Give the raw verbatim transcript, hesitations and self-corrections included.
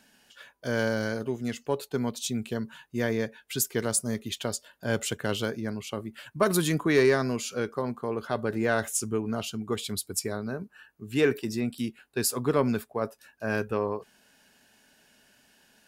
E, również pod tym odcinkiem. Ja je wszystkie raz na jakiś czas e, przekażę Januszowi. Bardzo dziękuję. Janusz Konkol, Haber Yachts był naszym gościem specjalnym. Wielkie dzięki. To jest ogromny wkład e, do